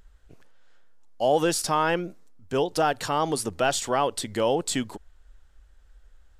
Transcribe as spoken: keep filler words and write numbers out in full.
All this time, Built dot com was the best route to go to